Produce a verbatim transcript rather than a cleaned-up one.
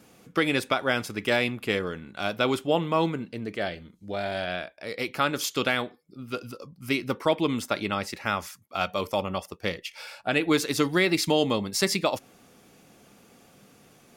Bringing us back round to the game, Kieran, uh, there was one moment in the game where it kind of stood out the the, the problems that United have uh, both on and off the pitch, and it was it's a really small moment. City got a